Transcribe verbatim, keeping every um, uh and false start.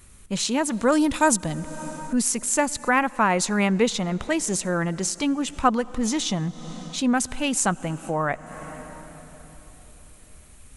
If she has a brilliant husband, whose success gratifies her ambition and places her in a distinguished public position, she must pay something for it.